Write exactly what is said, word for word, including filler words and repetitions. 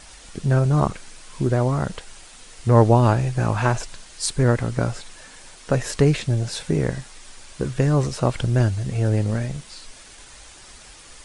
but know not who thou art, nor why thou hast, spirit august, thy station in the sphere that veils itself to men in alien rays.